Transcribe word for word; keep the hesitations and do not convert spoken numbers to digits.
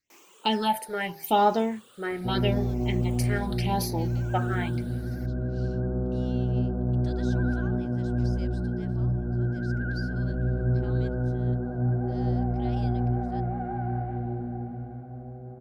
I left my father, my mother, and the town castle behind.